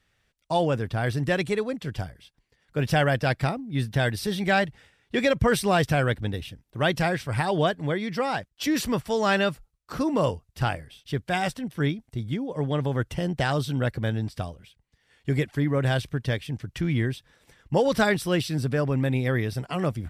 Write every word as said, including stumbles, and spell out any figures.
all-weather tires and dedicated winter tires. Go to Tire Rack dot com, use the Tire Decision Guide. You'll get a personalized tire recommendation. The right tires for how, what, and where you drive. Choose from a full line of Kumho tires. Ship fast and free to you or one of over ten thousand recommended installers. You'll get free road hazard protection for two years. Mobile tire installation is available in many areas, and I don't know if you've